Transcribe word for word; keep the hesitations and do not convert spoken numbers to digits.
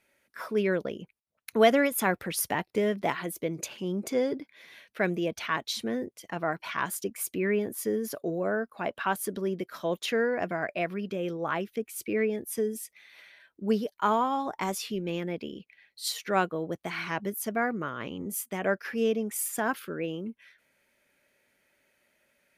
clearly. Whether it's our perspective that has been tainted from the attachment of our past experiences, or quite possibly the culture of our everyday life experiences, we all, as humanity, struggle with the habits of our minds that are creating suffering